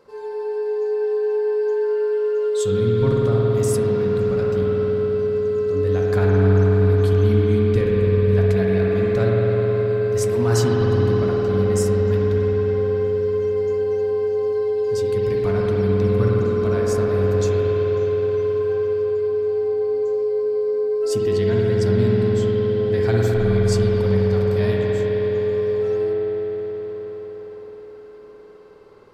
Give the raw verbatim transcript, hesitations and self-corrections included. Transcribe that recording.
Solo importa este momento para ti, donde la calma, el equilibrio interno y la claridad mental es lo más importante para ti en este momento. Así que prepara tu mente y cuerpo para esta meditación. Si te llegan pensamientos, déjalos fluir sin conectarte a ellos.